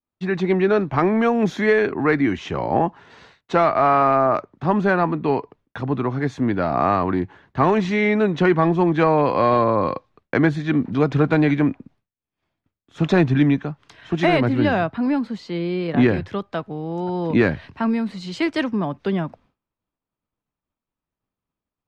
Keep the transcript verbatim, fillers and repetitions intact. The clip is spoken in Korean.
를 책임지는 박명수의 라디오쇼. 자, 아, 다음 사연 한번 또 가보도록 하겠습니다. 우리 다은 씨는 저희 방송 저 어, 엠에스지 좀 누가 들었다는 얘기 좀 솔직히 들립니까? 솔직하게 네, 말씀해 들려요. 박명수 씨 라디오 예. 들었다고. 예. 박명수 씨 실제로 보면 어떠냐고.